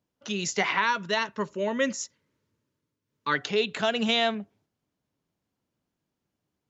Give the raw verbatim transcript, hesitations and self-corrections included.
rookies to have that performance are Cade Cunningham